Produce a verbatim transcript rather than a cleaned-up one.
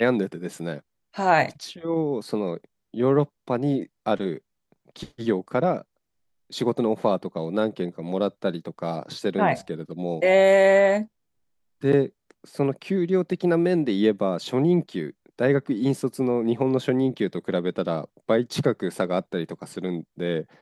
悩んでてですね、はい。一応、そのヨーロッパにある企業から仕事のオファーとかを何件かもらったりとかしてるんはい。ですけれども、えで、その給料的な面で言えば、初任給、大学院卒の日本の初任給と比べたら倍近く差があったりとかするんで、